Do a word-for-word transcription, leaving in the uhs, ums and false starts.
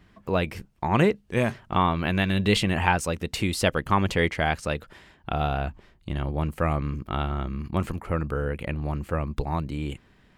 like on it. Yeah. Um, and then in addition, it has like the two separate commentary tracks, like uh, you know, one from um, one from Cronenberg and one from Blondie.